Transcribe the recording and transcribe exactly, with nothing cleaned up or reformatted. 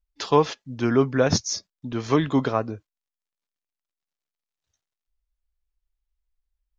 limitrophe de l'oblast de Volgograd.